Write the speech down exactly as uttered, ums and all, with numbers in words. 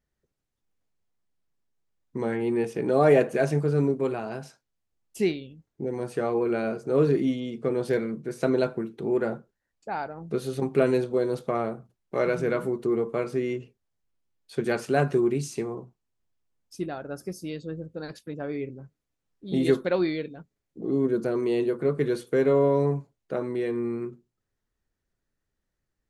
Imagínese, no, ya te hacen cosas muy voladas, Sí, demasiado voladas, ¿no? Y conocer pues, también la cultura. claro. Pues esos son planes buenos pa- para hacer a Ujú. futuro, para así soñársela durísimo. Sí, la verdad es que sí, eso es cierto, una experiencia vivirla. Y Y yo, espero vivirla. uh, yo también, yo creo que yo espero también